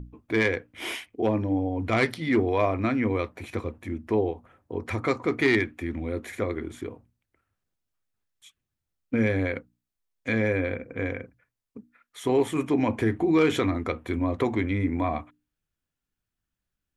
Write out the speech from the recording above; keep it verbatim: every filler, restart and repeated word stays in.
で、あの、大企業は何をやってきたかっていうと、多角化経営っていうのをやってきたわけですよ。えーえーえーそうすると、まあ、鉄鋼会社なんかっていうのは特に、まあ、